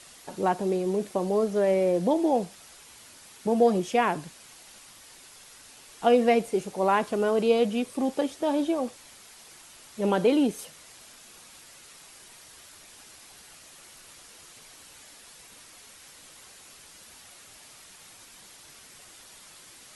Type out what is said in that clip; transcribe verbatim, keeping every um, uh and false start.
lá também é muito famoso, é bombom. Bombom recheado. Ao invés de ser chocolate, a maioria é de frutas da região. É uma delícia.